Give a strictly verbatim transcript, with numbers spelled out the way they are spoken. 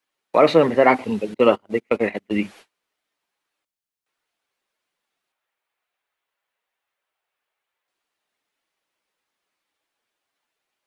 وأصلًا بتلعب في إنجلترا، خلّيك فاكر الحتّة دي.